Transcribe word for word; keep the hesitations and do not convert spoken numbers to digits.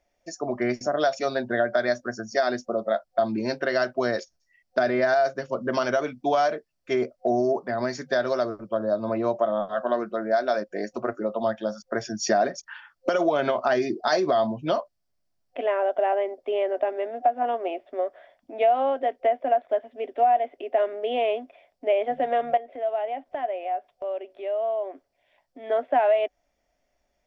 es como que esa relación de entregar tareas presenciales, pero también entregar pues tareas de, de manera virtual, que, o oh, déjame decirte algo, la virtualidad no me llevo para nada con la virtualidad, la detesto, prefiero tomar clases presenciales, pero bueno, ahí, ahí vamos, ¿no? Claro, claro, entiendo, también me pasa lo mismo. Yo detesto las clases virtuales y también, de hecho, se me han vencido varias tareas por yo no saber